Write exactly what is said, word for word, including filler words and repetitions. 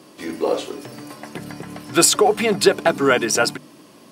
You blast with. The Scorpion dip apparatus has been